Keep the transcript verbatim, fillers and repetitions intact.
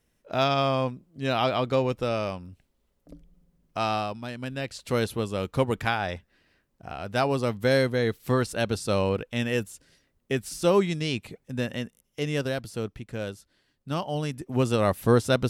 Um, yeah, I'll, I'll go with um. Uh, my my next choice was uh, Cobra Kai. Uh, that was our very very first episode, and it's it's so unique than in any other episode because not only was it our first episode.